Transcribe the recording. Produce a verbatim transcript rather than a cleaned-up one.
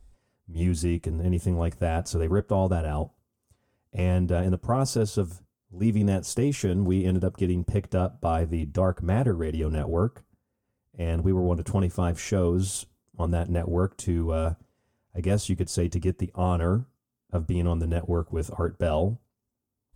music and anything like that. So they ripped all that out. And uh, in the process of leaving that station, we ended up getting picked up by the Dark Matter Radio Network. And we were one of twenty-five shows on that network to, uh, I guess you could say, to get the honor of being on the network with Art Bell.